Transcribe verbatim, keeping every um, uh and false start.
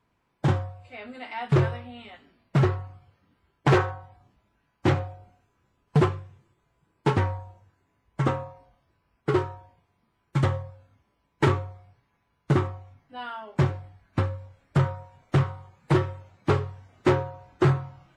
Okay, I'm going to add the other hand. Now,